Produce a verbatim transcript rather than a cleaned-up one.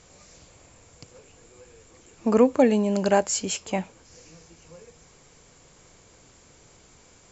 группа ленинград сиськи